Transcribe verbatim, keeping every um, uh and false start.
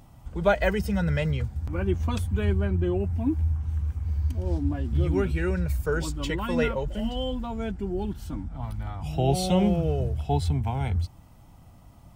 We bought everything on the menu. Very first day when they opened, oh my god. You were here when the first Chick-fil-A opened? All the way to Wholesome. Oh no. Wholesome? Oh. Wholesome vibes.